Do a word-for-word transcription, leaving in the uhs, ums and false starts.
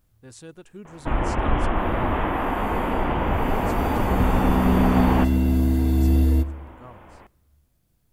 They said that Hood was on stunts.